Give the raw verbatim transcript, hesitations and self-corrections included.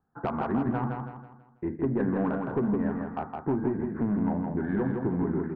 Tamarina est également la première à poser les fondements de l'entomologie.